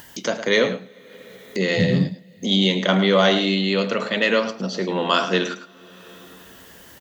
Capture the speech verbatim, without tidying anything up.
creo. Eh, uh-huh. Y en cambio hay otros géneros, no sé, como más del